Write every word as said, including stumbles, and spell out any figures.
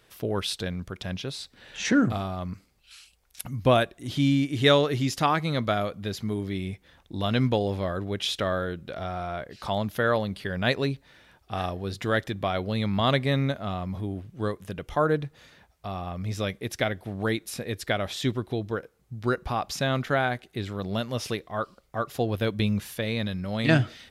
forced and pretentious. Sure. Um, but he he'll he's talking about this movie London Boulevard, which starred uh, Colin Farrell and Keira Knightley, uh, was directed by William Monaghan, um, who wrote The Departed. Um, he's like, it's got a great, it's got a super cool Brit Britpop soundtrack, is relentlessly art artful without being fey and annoying. Yeah.